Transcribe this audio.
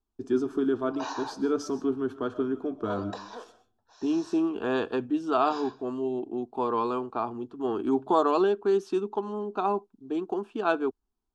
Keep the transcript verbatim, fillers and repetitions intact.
certeza foi levado em consideração pelos meus pais quando ele compraram. Sim, sim, é, é bizarro como o Corolla é um carro muito bom. E o Corolla é conhecido como um carro bem confiável.